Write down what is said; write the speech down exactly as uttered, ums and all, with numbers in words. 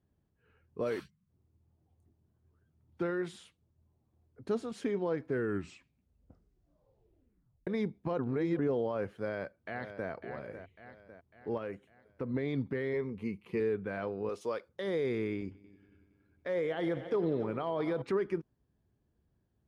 Like, there's, it doesn't seem like there's anybody in real life that act that way. Like, the main band geek kid that was like, hey, hey, how you doing? Oh, you're drinking